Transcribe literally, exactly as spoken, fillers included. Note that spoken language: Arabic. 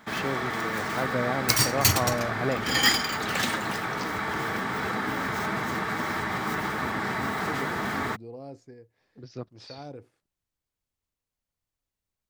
الشغل حاجة يعني صراحة هلاك. دراسة مش بالظبط. عارف.